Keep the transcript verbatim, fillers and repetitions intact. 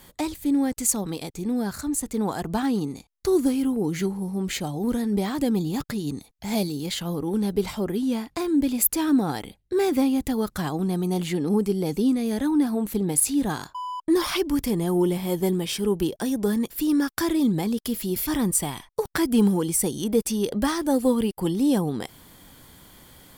ألف وتسعمائة وخمسة وأربعين تظهر وجوههم شعوراً بعدم اليقين. هل يشعرون بالحرية أم بالاستعمار؟ ماذا يتوقعون من الجنود الذين يرونهم في المسيرة؟ نحب تناول هذا المشروب أيضاً في مقر الملك في فرنسا. أقدمه لسيدتي بعد ظهر كل يوم.